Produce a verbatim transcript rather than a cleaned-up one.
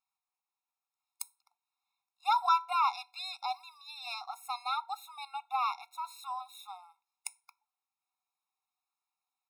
Yawada edi animie osana bosume no da etoso nson.